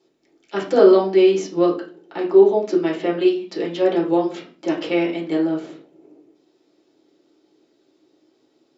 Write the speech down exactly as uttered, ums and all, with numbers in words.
after a long day's work I go home to my family to enjoy their warmth their care and their love